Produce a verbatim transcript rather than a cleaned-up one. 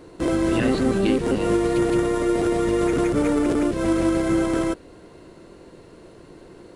Wie heißen die Gegner jetzt?